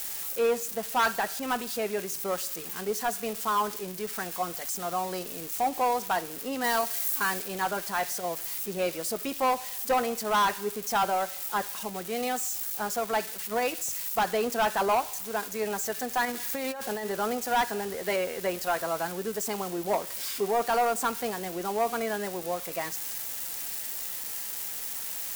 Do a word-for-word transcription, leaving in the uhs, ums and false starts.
is the fact that human behavior is bursty. And this has been found in different contexts, not only in phone calls, but in email and in other types of behavior. So people don't interact with each other at homogeneous uh, sort of like rates, but they interact a lot during a certain time period, and then they don't interact, and then they, they interact a lot. And we do the same when we work. We work a lot on something, and then we don't work on it, and then we work against it.